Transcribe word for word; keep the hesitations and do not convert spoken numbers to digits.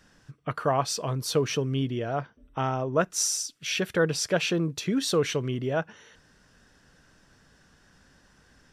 across on social media. Uh, let's shift our discussion to social media.